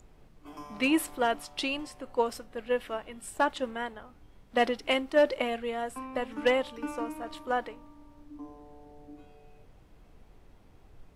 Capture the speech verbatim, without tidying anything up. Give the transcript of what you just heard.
These floods changed the course of the river in such a manner that it entered areas that rarely saw such flooding.